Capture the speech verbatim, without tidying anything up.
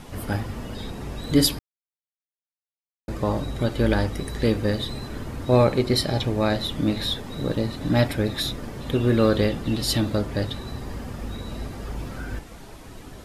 five. This is called proteolytic cleavage, or it is otherwise mixed with a matrix to be loaded in the sample plate.